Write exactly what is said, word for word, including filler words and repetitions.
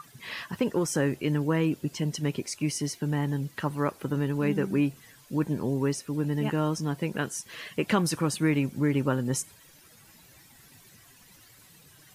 I think also, in a way, we tend to make excuses for men and cover up for them in a way mm. that we wouldn't always for women and yeah. girls. And I think that's, it comes across really, really well in this